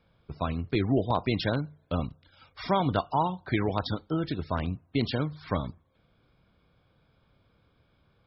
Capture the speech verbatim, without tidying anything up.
发音被弱化变成嗯 from 的 r 可以弱化成 a 这个发音变成 from。